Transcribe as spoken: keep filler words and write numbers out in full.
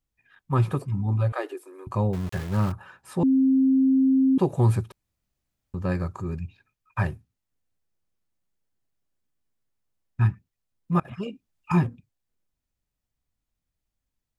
まあ、一つの問題解決に向かおうみたいな、そういうことをコンセプトの大学でした。はい。はい。まあ、え、はい。